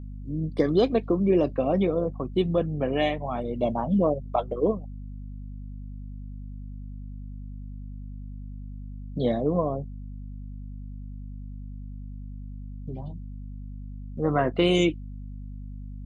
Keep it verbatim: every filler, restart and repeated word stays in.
Ừm, cảm giác nó cũng như là cỡ như ở Hồ Chí Minh mà ra ngoài Đà Nẵng thôi, bằng nửa à. Dạ, đúng rồi. Thì đó, nhưng mà cái